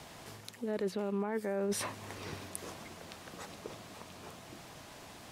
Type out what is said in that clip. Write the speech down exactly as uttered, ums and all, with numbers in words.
That is one of Margot's.